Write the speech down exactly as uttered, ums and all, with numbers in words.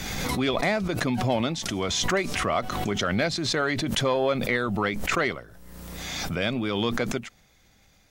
We'll add the components to a straight truck, which are necessary to tow an air brake trailer. Then we'll look at the